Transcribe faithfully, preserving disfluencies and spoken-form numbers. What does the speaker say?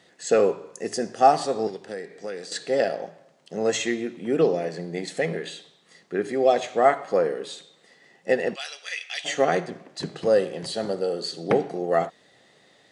So it's impossible to play, play a scale unless you're u utilizing these fingers. But if you watch rock players, and, and by the way, I tried to, to play in some of those local rock,